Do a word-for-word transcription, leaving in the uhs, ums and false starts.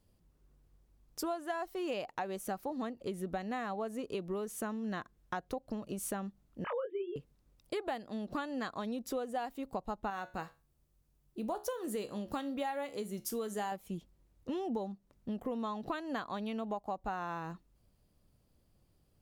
Tuo zafi ye awesafo hon ezibana a wɔdze ebro sam na atoko isam na wɔdze Iban nkwan na onyi tuo zafi kɔpapaapa. Ibotomze nkwan biara ezi tuo zafi. Mbom, nkruma nkwan na onyi no bɔkɔpaa.